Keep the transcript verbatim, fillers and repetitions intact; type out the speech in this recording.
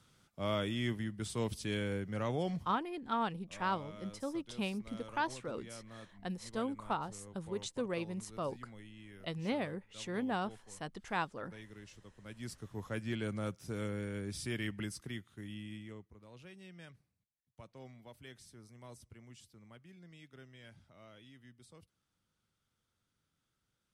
uh, и в Ubisoft мировом. On and on he traveled until he came to the crossroads and the stone cross of which the raven spoke. And there, sure enough, sat the traveler. На дисках выходили над серией Blitzkrieg и ее продолжениями. Потом во Flex занимался преимущественно мобильными играми, и в Ubisoft